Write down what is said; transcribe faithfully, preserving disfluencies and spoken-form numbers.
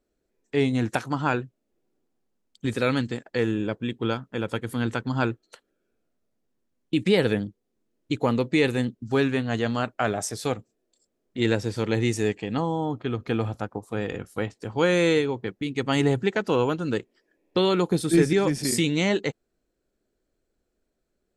en el Taj Mahal, literalmente, el- la película, el ataque fue en el Taj Mahal, y pierden. Y cuando pierden, vuelven a llamar al asesor. Y el asesor les dice de que no, que los que los atacó fue, fue este juego, que pin, que pan, y les explica todo, ¿me entendéis? Todo lo que Sí, sí, sí, sucedió sí. sin él